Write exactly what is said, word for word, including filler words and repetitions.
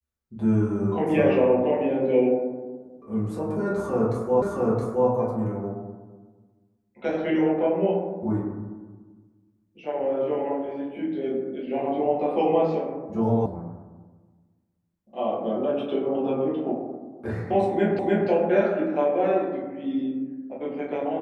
De, Combien, enfin, genre, combien d'euros? euh, ça peut être euh, trois trois quatre mille euros. Quatre mille euros par mois, Oui, genre, euh, durant les études, euh, genre, durant ta formation. durant ma... Ah, ben là, tu te demandes un peu trop. Je pense que même, même ton père qui travaille depuis à peu près quarante